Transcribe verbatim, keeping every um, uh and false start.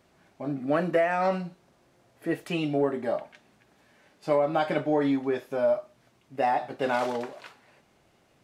One, one down, fifteen more to go. So I'm not going to bore you with uh, that, but then I will